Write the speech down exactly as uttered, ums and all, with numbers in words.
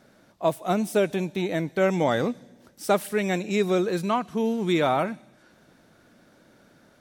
of uncertainty and turmoil, suffering and evil is not who we are,